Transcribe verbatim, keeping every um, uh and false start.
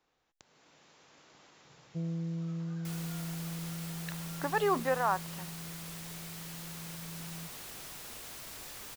Говори убираться.